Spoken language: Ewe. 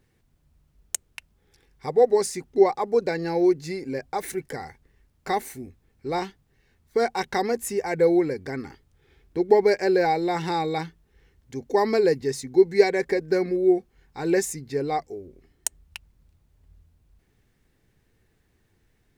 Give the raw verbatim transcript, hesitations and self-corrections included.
Habɔbɔ si kpɔa abɔdanyawo dzi le Afrika, CAFU la ƒe akameti aɖewo le Ghana. Togbɔ be ele alea hã la, dukɔa mele dzesi gobii aɖeke dem wo ale si dze la o.